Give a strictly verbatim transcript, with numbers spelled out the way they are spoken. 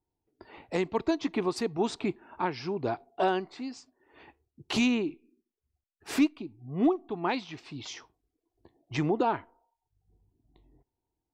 É importante que você busque ajuda antes que fique muito mais difícil de mudar.